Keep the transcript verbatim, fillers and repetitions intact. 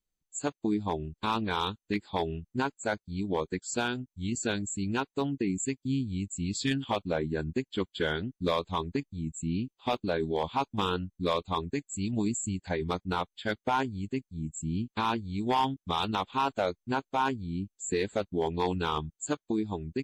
七貝熊、阿雅、狄熊、厄澤爾和狄商。以上是厄東地色伊爾子孫曷黎人的族長。羅堂的兒子曷黎和赫曼。羅堂的姊妹是提默納、卓巴爾的兒子阿爾汪、馬納哈特、厄巴爾、舍弗和奧南。七貝熊的